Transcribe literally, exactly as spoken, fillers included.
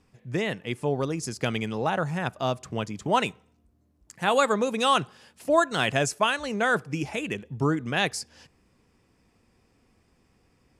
Then a full release is coming in the latter half of twenty twenty. However, moving on, Fortnite has finally nerfed the hated Brute Mechs.